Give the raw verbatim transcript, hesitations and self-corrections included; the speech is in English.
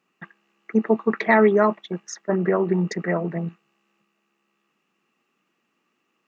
People could carry objects from building to building.